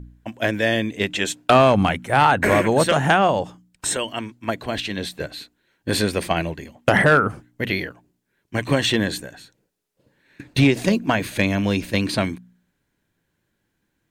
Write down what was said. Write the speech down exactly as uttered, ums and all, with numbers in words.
and then it just. Oh my God, Bubba! What so, the hell? So um, my question is this: This is the final deal. The her right here. My question is this: Do you think my family thinks I'm